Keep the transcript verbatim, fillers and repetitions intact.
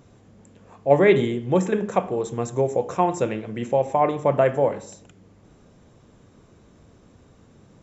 already Muslim couples must go for counselling before filing for divorce